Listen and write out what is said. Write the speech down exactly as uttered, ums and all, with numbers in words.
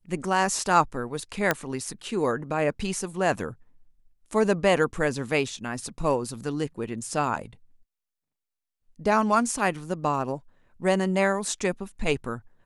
The glass stopper was carefully secured by a piece of leather, for the better preservation, I suppose, of the liquid inside. Down one side of the bottle ran a narrow strip of paper